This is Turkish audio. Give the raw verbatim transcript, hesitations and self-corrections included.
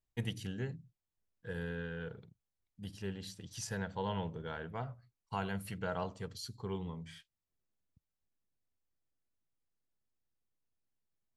dikildi. Ee, Dikileli işte iki sene falan oldu galiba. Halen fiber altyapısı kurulmamış.